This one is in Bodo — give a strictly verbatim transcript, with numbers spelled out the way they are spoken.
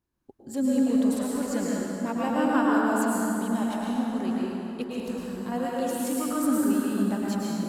जोंनि गथ'साफोरजों माब्लाबा माब्लाबा जों बिमा बिफा महरै एखुथा आरो एसेबो गोजोन गैयै मोन्दांथि मोनो।